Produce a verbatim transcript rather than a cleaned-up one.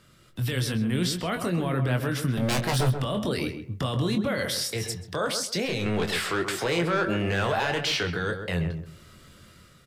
There's a new sparkling water beverage from the makers of Bubbly, Bubbly Burst. It's bursting with fruit flavor, no added sugar, and